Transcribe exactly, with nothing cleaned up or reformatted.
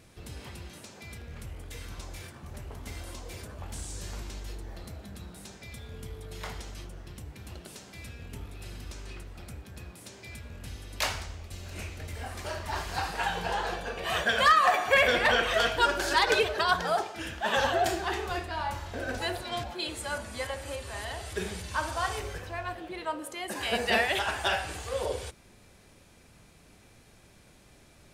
Bloody hell! Oh my god. This little piece of yellow paper. I was about to throw my computer down the stairs again, though.